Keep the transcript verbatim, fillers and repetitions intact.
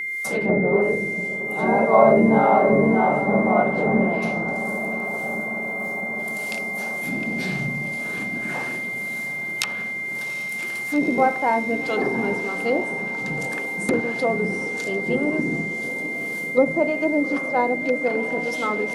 Era coordenado na sua morte. Amém. Muito boa tarde a todos mais uma vez. Sejam todos bem-vindos. Gostaria de registrar a presença dos nobres